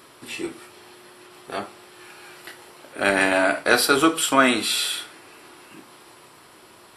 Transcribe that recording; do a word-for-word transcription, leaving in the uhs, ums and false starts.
Tipo, tá? É, essas opções